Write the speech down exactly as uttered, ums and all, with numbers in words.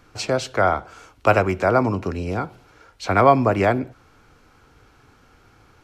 que, per evitar la monotonia, s'anaven variant